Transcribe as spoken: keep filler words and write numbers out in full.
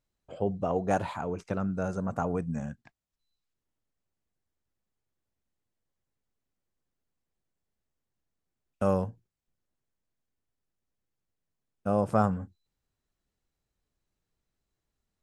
حب او جرح او الكلام ده زي ما اتعودنا يعني. اه. اه فاهمه.